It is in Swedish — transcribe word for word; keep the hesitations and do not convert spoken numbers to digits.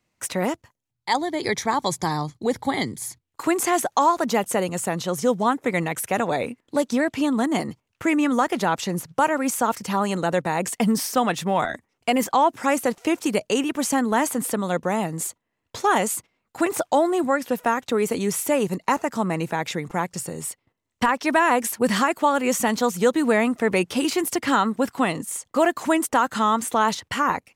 Trip? Elevate your travel style with Quince. Quince has all the jet-setting essentials you'll want for your next getaway, like European linen, premium luggage options, buttery soft Italian leather bags, and so much more. And is all priced at fifty to eighty percent less than similar brands. Plus, Quince only works with factories that use safe and ethical manufacturing practices. Pack your bags with high-quality essentials you'll be wearing for vacations to come with Quince. Go to quince.com slash pack